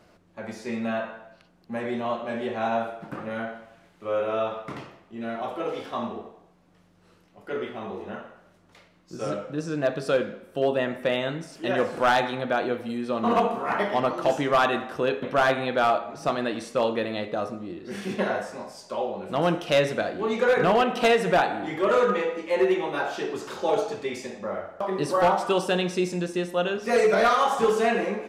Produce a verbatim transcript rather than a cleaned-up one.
Have you seen that? Maybe not, maybe you have, you know, but, uh, you know, I've got to be humble. I've got to be humble, you know? So, this, is, this is an episode for them fans, yes. And you're bragging about your views on on a copyrighted clip, bragging about something that you stole getting eight thousand views. Yeah, it's not stolen. No one cares about you. Well, you gotta, no one cares about you. You got to admit, the editing on that shit was close to decent, bro. Is Fox still sending cease and desist letters? Yeah, they are still sending.